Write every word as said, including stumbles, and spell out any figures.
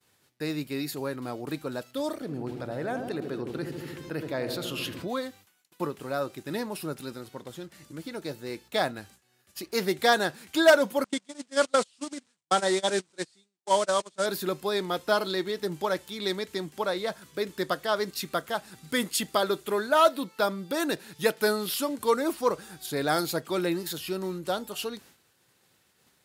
Teddy que dice, bueno, me aburrí con la torre, me voy para adelante, le pego tres, tres cabezazos y fue. Por otro lado, que tenemos una teletransportación, imagino que es de Kana. Sí, es de Kana. Claro, porque quieren llegar las Summit. Van a llegar entre cinco. Ahora vamos a ver si lo pueden matar. Le meten por aquí, le meten por allá. Vente para acá, venchi para acá. Venchi para el otro lado también. Y atención con Efor. Se lanza con la iniciación un tanto solitario.